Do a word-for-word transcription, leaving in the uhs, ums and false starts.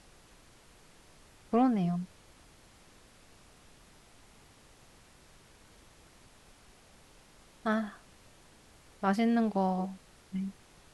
그러네요. 아, 맛있는 거. 네.